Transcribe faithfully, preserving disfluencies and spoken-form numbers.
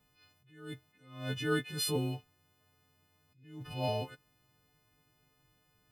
Jerry, uh, Jerry Kissel, New Paul.